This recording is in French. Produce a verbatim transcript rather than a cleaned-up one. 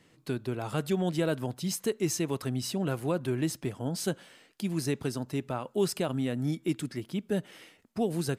de la Radio Mondiale Adventiste et c'est votre émission La Voix de l'Espérance qui vous est présentée par Oscar Miani et toute l'équipe pour vous accompagner